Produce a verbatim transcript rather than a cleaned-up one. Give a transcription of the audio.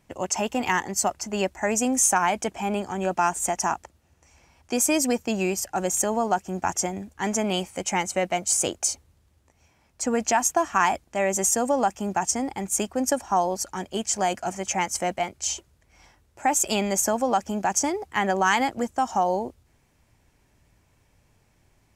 or taken out and swapped to the opposing side depending on your bath setup. This is with the use of a silver locking button underneath the transfer bench seat. To adjust the height, there is a silver locking button and sequence of holes on each leg of the transfer bench. Press in the silver locking button and align it with the hole.